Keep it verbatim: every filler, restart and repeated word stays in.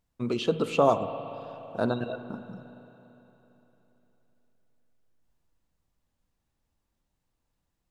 بيشد في شعره. انا